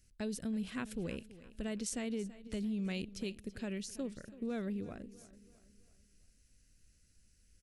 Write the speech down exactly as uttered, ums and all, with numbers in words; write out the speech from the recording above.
I was only half awake, but I decided that he might take the cutter's silver, whoever he was.